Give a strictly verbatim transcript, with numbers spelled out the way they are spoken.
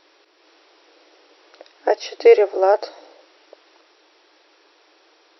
а четыре влад